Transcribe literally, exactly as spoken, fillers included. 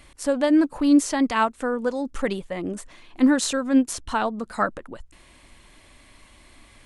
So then the queen sent out for little pretty things, and her servants piled the carpet with